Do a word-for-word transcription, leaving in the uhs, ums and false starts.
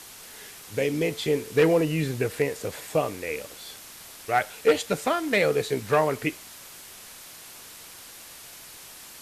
they mention they want to use the defense of thumbnails, right? It's the thumbnail that's in drawing people.